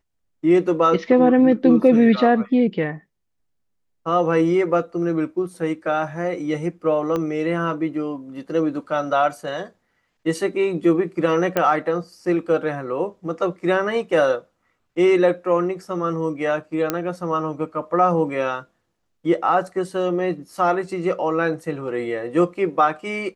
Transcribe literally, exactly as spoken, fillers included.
ये तो बात इसके तुमने बारे में तुम बिल्कुल कभी सही कहा विचार भाई। किए क्या? हाँ भाई, ये बात तुमने बिल्कुल सही कहा है। यही प्रॉब्लम मेरे यहाँ भी, जो जितने भी दुकानदार हैं, जैसे कि जो भी किराने का आइटम सेल कर रहे हैं लोग, मतलब किराना ही क्या, ये इलेक्ट्रॉनिक सामान हो गया, किराना का सामान हो गया, कपड़ा हो गया, ये आज के समय में सारी चीजें ऑनलाइन सेल हो रही है, जो कि बाकी